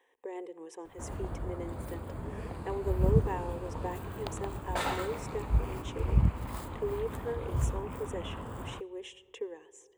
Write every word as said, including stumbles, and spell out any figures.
Brandon was on his feet in an instant, and with a low bow was backing himself out most deferentially to leave her in sole possession if she wished to rest.